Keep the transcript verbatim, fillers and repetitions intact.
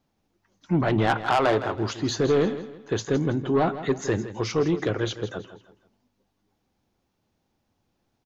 Baina hala eta guztiz ere, testamentua ez zen osorik errespetatu.